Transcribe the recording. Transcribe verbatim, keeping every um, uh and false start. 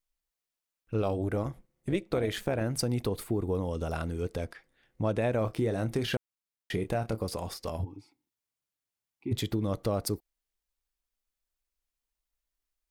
Laura. Viktor és Ferenc a nyitott furgon oldalán ültek, majd erre a kijelentésre sétáltak az asztalhoz. Kicsit unott arcuk